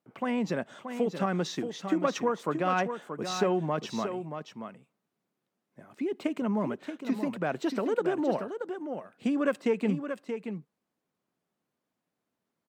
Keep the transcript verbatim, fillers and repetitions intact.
planes and a full-time masseuse. Too much work for a guy with so much money. Now, if he had taken a moment to think about it just a little bit more, he would have taken